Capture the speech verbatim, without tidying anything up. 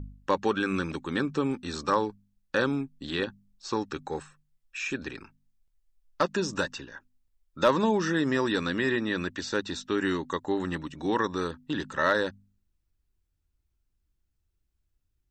По подлинным документам издал М Е Салтыков-Щедрин. От издателя. Давно уже имел я намерение написать историю какого-нибудь города или края,